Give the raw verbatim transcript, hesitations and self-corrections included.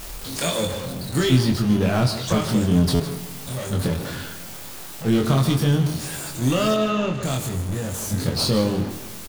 Uh-oh. Green. Easy for me to ask, hard for you to answer. Okay. Are you a coffee fan? Love coffee, yes. Okay, so